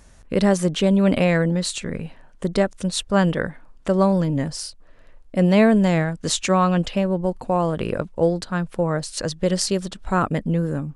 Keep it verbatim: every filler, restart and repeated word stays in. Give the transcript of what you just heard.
It has the genuine air and mystery, the depth and splendor, the loneliness, and there and there the strong, untamable quality of old-time forests as Bittacy of the department knew them.